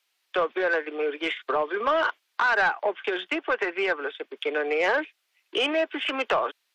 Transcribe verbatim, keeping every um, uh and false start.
το οποίο να δημιουργήσει πρόβλημα. Άρα οποιοσδήποτε διάβλος επικοινωνίας είναι επιθυμητός.